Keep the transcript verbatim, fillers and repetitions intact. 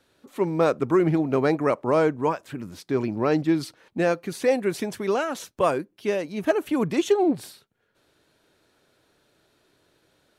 From uh, the Broomhill Noangarup Road right through to the Stirling Ranges. Now, Cassandra, since we last spoke, uh, you've had a few additions.